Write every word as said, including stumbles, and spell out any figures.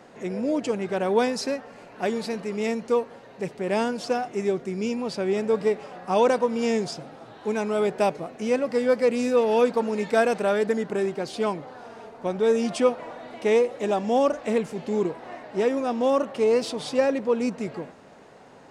En muchos nicaragüenses hay un sentimiento de esperanza y de optimismo, sabiendo que ahora comienza una nueva etapa. Y es lo que yo he querido hoy comunicar a través de mi predicación, cuando he dicho que el amor es el futuro. Y hay un amor que es social y político.